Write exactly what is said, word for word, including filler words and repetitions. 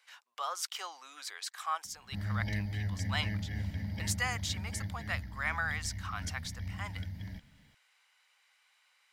buzzkill losers constantly correcting people's language. Instead, she makes the point that grammar is context-dependent.